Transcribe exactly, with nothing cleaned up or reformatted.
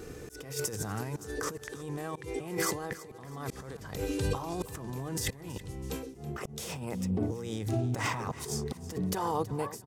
sketch design, click email, and collaborate on my prototype, all from one screen. I can't leave the house. The dog next